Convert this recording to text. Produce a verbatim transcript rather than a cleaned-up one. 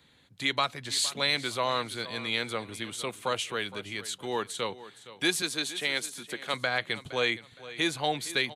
Diabate just slammed his arms in, in the end zone because he was so frustrated that he had scored. So this is his chance to, to come back and play his home state